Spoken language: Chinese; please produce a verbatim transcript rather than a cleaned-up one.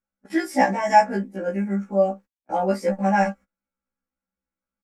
之前大家可能觉得就是说，呃，我喜欢他